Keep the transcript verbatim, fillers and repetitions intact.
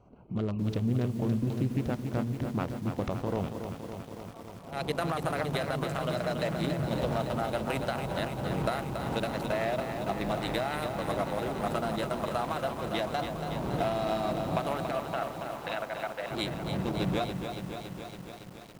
Dalam jaminan kondusivitas Kamtibmas di Kota Sorong. Nah, kita melaksanakan kegiatan bersama dengan rekan T N I untuk melaksanakan perintah, ya, perintah sudah S T R enam lima tiga Bapak Kapolri melaksanakan kegiatan pertama dan kegiatan uh, patroli skala besar dengan rekan-rekan T N I untuk tujuan